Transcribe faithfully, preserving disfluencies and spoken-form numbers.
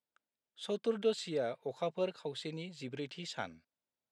चतुर्दशीआ अखाफोर खावसेनि जिब्रैथि सान।